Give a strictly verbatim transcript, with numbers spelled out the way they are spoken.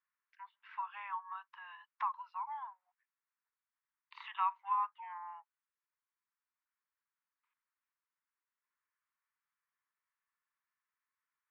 dans une forêt en mode euh, Tarzan ou tu la vois dans...